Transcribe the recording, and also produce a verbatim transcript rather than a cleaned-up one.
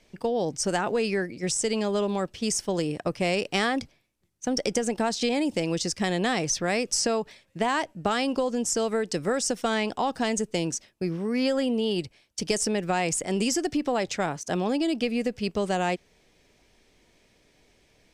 gold. So that way you're you're sitting a little more peacefully, okay? And sometimes it doesn't cost you anything, which is kind of nice, right? So that, buying gold and silver, diversifying, all kinds of things, we really need to get some advice. And these are the people I trust. I'm only going to give you the people that I